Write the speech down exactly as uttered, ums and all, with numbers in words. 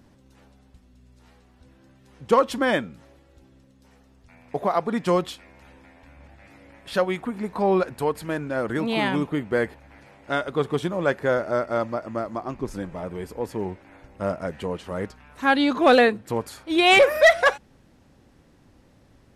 Georgeman. Okay, Abudi George. Shall we quickly call Georgeman uh, real yeah. quick, real quick back? Because, uh, you know, like uh, uh, my, my, my uncle's name, by the way, is also uh, uh, George, right? How do you call it? George. Yes.